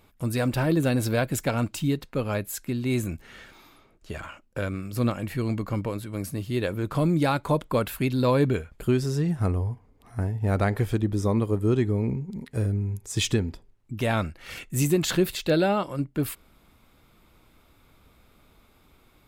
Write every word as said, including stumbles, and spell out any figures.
Und Sie haben Teile seines Werkes garantiert bereits gelesen. Ja, ähm, so eine Einführung bekommt bei uns übrigens nicht jeder. Willkommen, Jakob Gottfried Leube. Grüße Sie, hallo. Hi. Ja, danke für die besondere Würdigung. Ähm, sie stimmt. Gern. Sie sind Schriftsteller und bevor